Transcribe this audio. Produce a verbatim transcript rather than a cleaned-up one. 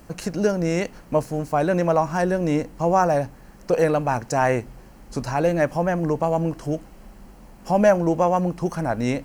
คิดเรื่องนี้มาฟูมไฟเรื่องนี้มาร้องไห้เรื่องนี้เพราะว่าอะไรตัวเองลำบากใจสุดท้ายเลยไงพ่อแม่มึงรู้ป่ะว่ามึงทุกข์พ่อแม่มึงรู้ป่ะว่ามึงทุกข์ขนาดนี้